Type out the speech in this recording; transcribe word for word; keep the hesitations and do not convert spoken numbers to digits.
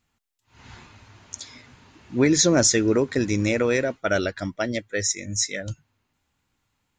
Wilson aseguró que el dinero era para la campaña presidencial.